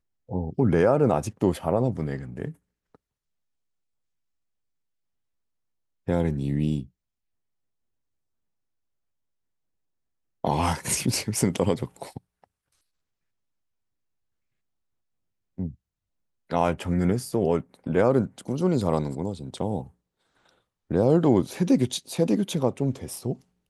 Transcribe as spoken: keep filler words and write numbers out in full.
어, 어, 레알은 아직도 잘하나 보네, 근데. 레알은 이 위. 아, 팀 챔스는 떨어졌고. 음. 아, 정년했어. 어, 레알은 꾸준히 잘하는구나, 진짜. 레알도 세대 교체, 세대 교체가 좀 됐어?